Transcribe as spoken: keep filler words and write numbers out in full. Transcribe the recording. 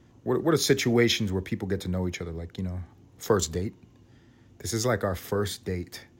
What what are situations where people get to know each other? Like, you know, first date. This is like our first date.